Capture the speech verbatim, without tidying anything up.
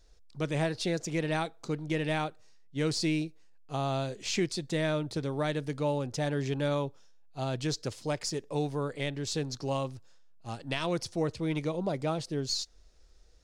but they had a chance to get it out, couldn't get it out. Yossi uh, shoots it down to the right of the goal, and Tanner Jeannot uh, just deflects it over Anderson's glove. Uh, now it's four three, and you go, oh my gosh, there's